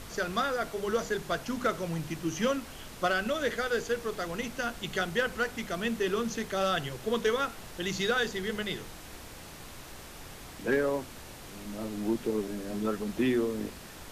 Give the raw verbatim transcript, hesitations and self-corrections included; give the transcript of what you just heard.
Almada, como lo hace el Pachuca como institución, para no dejar de ser protagonista y cambiar prácticamente el once cada año. ¿Cómo te va? Felicidades y bienvenido. Leo, me da un gusto de hablar contigo.